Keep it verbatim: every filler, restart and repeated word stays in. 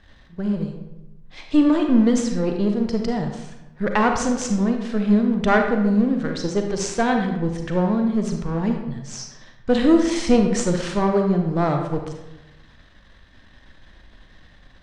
waiting. He might miss her even to death. Her absence might, for him, darken the universe as if the sun had withdrawn his brightness. But who thinks of falling in love with